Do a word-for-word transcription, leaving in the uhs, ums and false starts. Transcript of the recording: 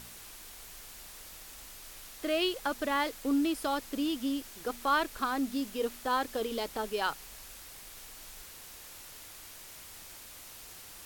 त्रेई अप्रैल उन्नी सौ त्रीह् गी गफ्फार खान गी गिरफ्तार करी लैता गेआ।